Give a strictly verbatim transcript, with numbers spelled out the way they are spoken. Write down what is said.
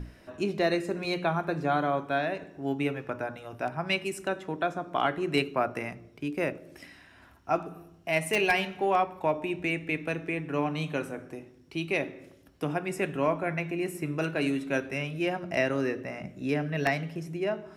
इस डायरेक्शन में ये कहाँ तक जा रहा होता है वो भी हमें पता नहीं होता। हम एक इसका छोटा सा पार्ट ही देख पाते हैं, ठीक है। अब ऐसे लाइन को आप कॉपी पे पेपर पे ड्रॉ नहीं कर सकते, ठीक है। तो हम इसे ड्रॉ करने के लिए सिंबल का यूज करते हैं। ये हम एरो देते हैं, ये हमने लाइन खींच दिया